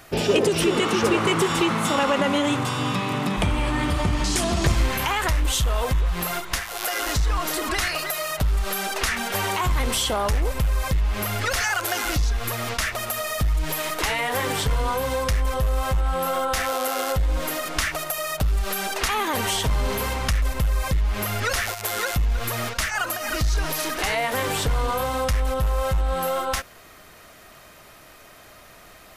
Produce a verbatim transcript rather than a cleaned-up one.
Et tout de suite, et tout de suite, et tout de suite sur la voie d'Amérique. R M Show. R M Show. R M Show. R M Show. R M Show.